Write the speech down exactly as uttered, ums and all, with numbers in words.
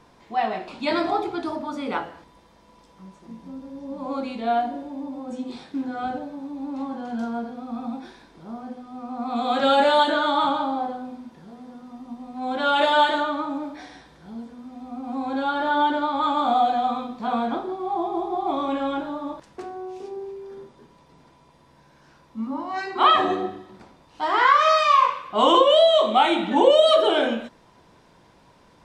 Ouais, ouais. Il y a un endroit où tu peux te reposer là. Oh, my Boden!